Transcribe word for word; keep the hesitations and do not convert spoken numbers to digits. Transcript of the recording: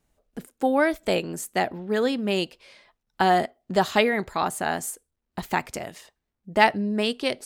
four things that really make uh, the hiring process effective, that make it